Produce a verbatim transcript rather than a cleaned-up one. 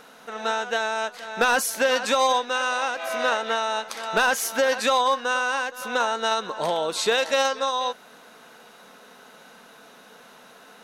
مست جامت منم مست جامت منم عاشق